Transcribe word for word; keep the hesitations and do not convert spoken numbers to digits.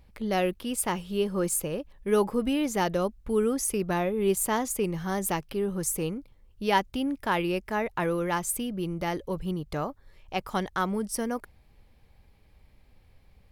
লড়কী চাহিয়ে হৈছে ৰঘুবীৰ যাদৱ পুৰু চিবাৰ ৰিছা সিনহা জাকিৰ হুছেইন য়াটিন কাৰ্য়েকাৰ আৰু ৰাচি বিন্দাল অভিনীত এখন আমোদজনক